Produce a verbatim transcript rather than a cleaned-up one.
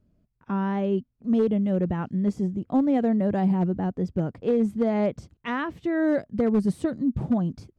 I made a note about, and this is the only other note I have about this book, is that after there was a certain point